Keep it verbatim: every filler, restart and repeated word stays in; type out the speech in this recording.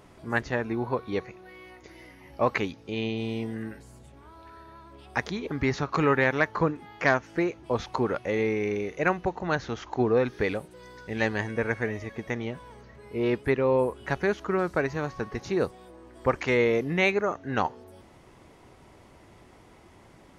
mancha del dibujo y F. Ok, eh, aquí empiezo a colorearla con café oscuro. Eh, era un poco más oscuro del pelo en la imagen de referencia que tenía. Eh, pero café oscuro me parece bastante chido. Porque negro no.